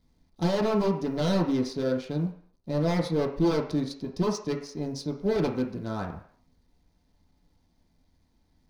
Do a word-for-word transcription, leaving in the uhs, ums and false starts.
I utterly deny the assertion and also appeal to statistics in support of the denial.